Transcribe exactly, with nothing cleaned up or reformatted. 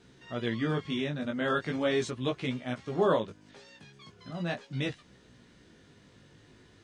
Are there European and American ways of looking at the world? And on that myth